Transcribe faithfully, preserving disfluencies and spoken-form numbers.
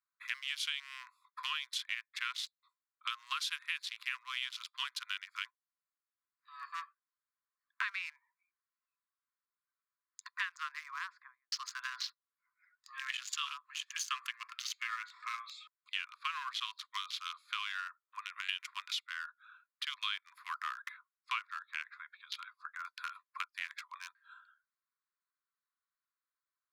him using points, it just, unless it hits, he can't really use his points in anything. Mm-hmm. I mean, depends on who you ask how useless it is. Yeah, we should still, we should do something with the despair, I suppose. Yeah, the final result was a failure, one advantage, one despair, two light and four dark. Five dark, actually, because I forgot to put the extra one in.